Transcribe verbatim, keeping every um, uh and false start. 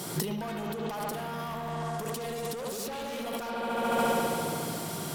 Trimônio do patrão, porque nem todos sabem notar.